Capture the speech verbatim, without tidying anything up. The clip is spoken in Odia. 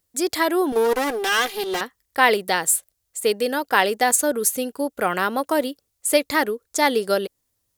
ଆଜିଠାରୁ ମୋର ନାଁ ହେଲା କାଳିଦାସ୍, ସେଦିନ କାଳିଦାସ ଋଷିଙ୍କୁ ପ୍ରଣାମ କରି ସେଠାରୁ ଚାଲିଗଲେ ।